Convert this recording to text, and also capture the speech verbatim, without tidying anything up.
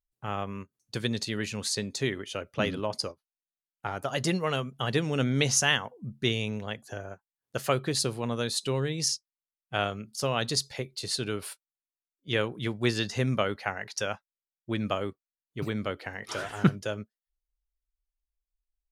um, Divinity Original Sin two, which I played mm. a lot of, uh, that I didn't want to. I didn't want to miss out being like the the focus of one of those stories. Um, so I just picked your sort of your your wizard himbo character, Wimbo, your Wimbo character, and um,